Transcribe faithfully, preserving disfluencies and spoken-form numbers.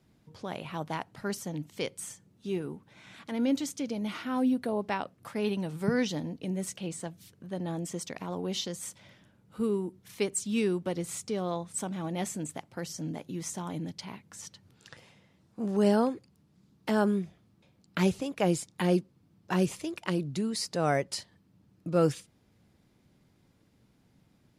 play, how that person fits you. And I'm interested in how you go about creating a version, in this case of the nun, Sister Aloysius, who fits you but is still somehow in essence that person that you saw in the text. Well, um, I think I, I, I think I do start both